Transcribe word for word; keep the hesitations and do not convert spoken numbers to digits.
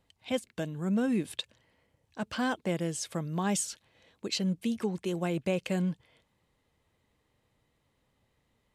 has been removed. A part, that is, from mice, which inveigled their way back in.